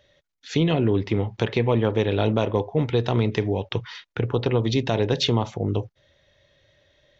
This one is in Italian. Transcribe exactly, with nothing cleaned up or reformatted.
Fino all'ultimo, perché voglio avere l'albergo completamente vuoto per poterlo visitare da cima a fondo.